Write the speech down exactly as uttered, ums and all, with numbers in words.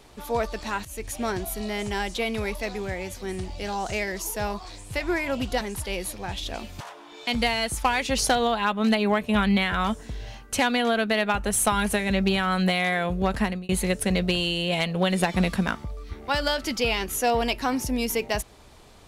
for it the past six months, and then uh, January, February is when it all airs. So February it'll be Diamonds Day is the last show. And uh, as far as your solo album that you're working on now, tell me a little bit about the songs that are going to be on there, what kind of music it's going to be, and when is that going to come out? Well, I love to dance, so when it comes to music, that's